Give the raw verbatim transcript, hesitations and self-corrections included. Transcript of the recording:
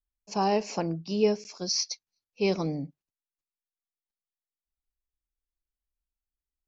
Fall von Gier frisst Hirn.